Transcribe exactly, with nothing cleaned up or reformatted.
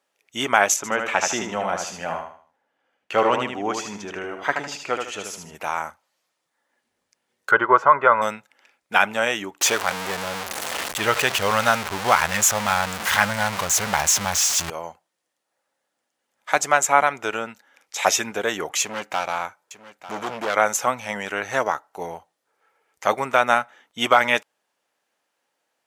이 말씀을 다시 인용하시며 결혼이 무엇인지를 확인시켜 주셨습니다. 그리고 성경은 남녀의 육체 관계는 이렇게 결혼한 부부 안에서만 가능한 것을 말씀하시지요. 하지만 사람들은 자신들의 욕심을 따라 무분별한 성행위를 해왔고 더군다나 이방의